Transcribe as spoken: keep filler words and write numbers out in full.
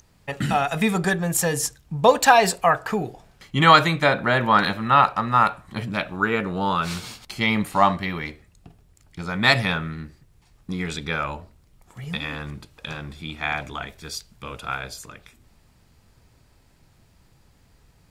And, uh, Aviva Goodman says, bow ties are cool. You know, I think that red one, if I'm not, I'm not, that red one came from Pee-wee. Because I met him years ago. Really? And, and he had, like, just bow ties, like,